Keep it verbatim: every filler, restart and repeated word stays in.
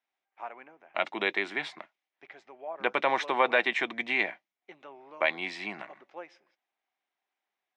Откуда это известно? Да потому что вода течет где? По низинам.